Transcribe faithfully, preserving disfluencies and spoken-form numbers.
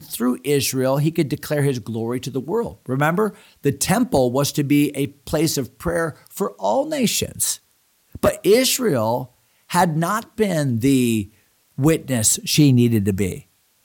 through Israel, he could declare his glory to the world. Remember, the temple was to be a place of prayer for all nations. But Israel had not been the witness she needed to be.